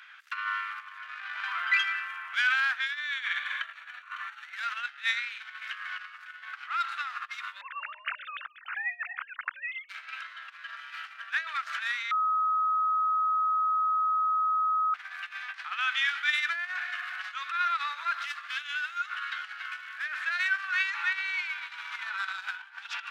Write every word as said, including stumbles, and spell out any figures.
Well, I heard the other day from some people, they were saying, I love you, baby, no matter what you do. They say you'll leave me, and I just